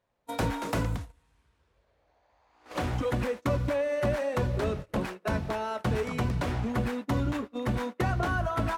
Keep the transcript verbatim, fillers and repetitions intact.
চোখে চোখে প্রথম দেখাতেই দুরু দুরু বুকে মারো না